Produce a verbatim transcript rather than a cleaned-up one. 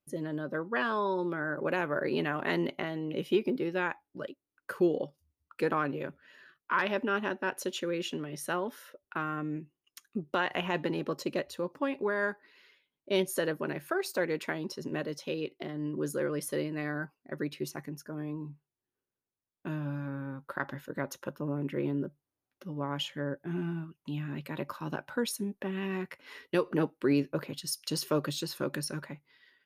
in another realm or whatever, you know, and and if you can do that, like, cool, good on you. I have not had that situation myself, um, but I had been able to get to a point where instead of when I first started trying to meditate and was literally sitting there every two seconds going, uh, crap, I forgot to put the laundry in the, the washer. Oh, yeah, I got to call that person back. Nope, nope, breathe. Okay, just just focus, just focus. Okay.